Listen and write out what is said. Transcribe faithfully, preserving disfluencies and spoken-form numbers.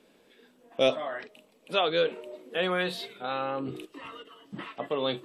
Well, sorry. It's all good. Anyways, um, I'll put a link